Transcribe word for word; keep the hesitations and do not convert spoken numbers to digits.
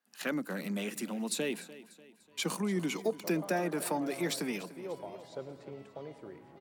Gemmeker in negentienhonderdzeven. Ze groeien dus op ten tijde van de Eerste Wereldoorlog.